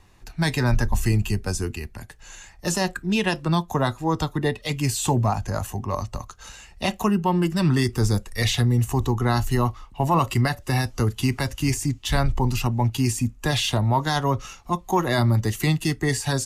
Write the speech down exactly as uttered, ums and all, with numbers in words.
Megjelentek a fényképezőgépek. Ezek méretben akkorák voltak, hogy egy egész szobát elfoglaltak. Ekkoriban még nem létezett eseményfotográfia, ha valaki megtehette, hogy képet készítsen, pontosabban készítessen magáról, akkor elment egy fényképészhez,